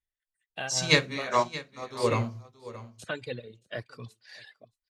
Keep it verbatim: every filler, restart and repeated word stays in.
Sì, è Ehm, ma vero, sì, lo sì, adoro. anche lei, ecco.